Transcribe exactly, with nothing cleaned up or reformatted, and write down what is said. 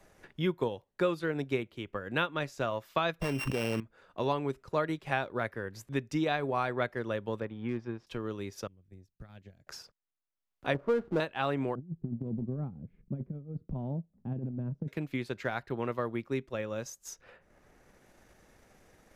Ukel, Gozer and the Gatekeeper, Not Myself, Five Pence Game, along with Clardy Cat Records, the D I Y record label that he uses to release some of these projects. I first met Ali Morton through Global Garage. My co-host Paul added a massive Confusa track to one of our weekly playlists,